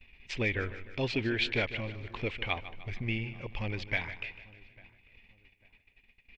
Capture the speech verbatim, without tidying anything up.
Later, Elzevir stepped onto the cliff top with me upon his back.